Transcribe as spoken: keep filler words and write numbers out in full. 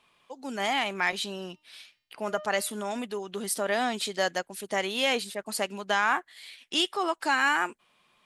logo, né? A imagem, quando aparece o nome do, do restaurante, da, da confeitaria, a gente já consegue mudar e colocar.